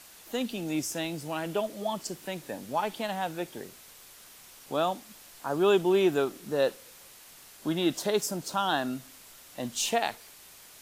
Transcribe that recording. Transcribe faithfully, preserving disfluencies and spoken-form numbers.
thinking these things when I don't want to think them? Why can't I have victory? Well, I really believe that, that we need to take some time and check